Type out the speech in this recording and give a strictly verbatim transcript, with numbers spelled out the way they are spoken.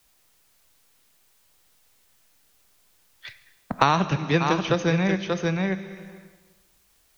Ah, también del Schwarzenegger, Schwarzenegger.